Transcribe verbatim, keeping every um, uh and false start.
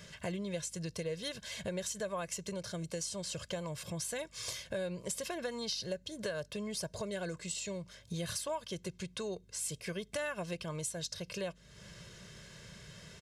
à l'université de Tel Aviv. Euh, merci d'avoir accepté notre invitation sur Cannes en français. Euh, Stéphane Vanish, Lapid a tenu sa première allocution hier soir, qui était plutôt sécuritaire, avec un message très clair.